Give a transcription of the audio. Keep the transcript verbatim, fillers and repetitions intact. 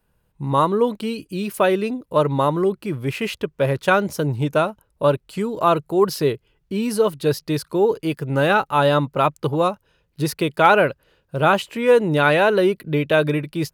मामलों की ई फ़ाइलिंग और मामलों की विशिष्ट पहचान संहिता और क्यूआर कोड से ईज़ ऑफ़ जस्टिस को एक नया आयाम प्राप्त हुआ, जिसके कारण राष्ट्रीय न्यायालयिक डेटा ग्रिड की